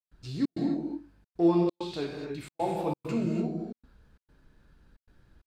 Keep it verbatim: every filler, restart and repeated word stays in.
du und die Form von du